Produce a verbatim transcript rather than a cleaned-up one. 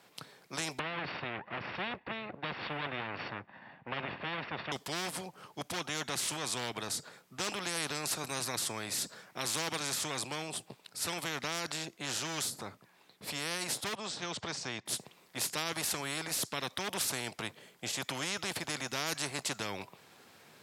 Lembrou-se sempre da sua aliança. Manifesta ao seu povo o poder das suas obras, dando-lhe a herança nas nações. As obras de suas mãos são verdade e justa, fiéis todos os seus preceitos. Estáveis são eles para todo sempre, instituído em fidelidade e retidão.